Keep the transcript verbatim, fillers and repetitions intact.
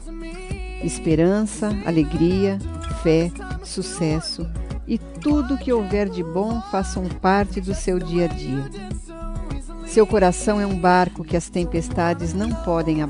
Esperança, alegria, fé, sucesso e tudo que houver de bom façam parte do seu dia a dia. Seu coração é um barco que as tempestades não podem